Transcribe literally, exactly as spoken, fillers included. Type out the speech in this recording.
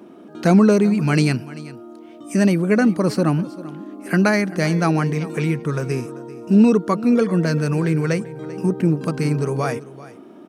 தமிழருவி மணியன். இதனை விகடன் பிரசுரம் இரண்டாயிரத்தி ஐந்தாம் ஆண்டில் வெளியிட்டுள்ளது. முன்னூறு பக்கங்கள் கொண்ட இந்த நூலின் விலை நூற்றி முப்பத்தி ஐந்து ரூபாய்.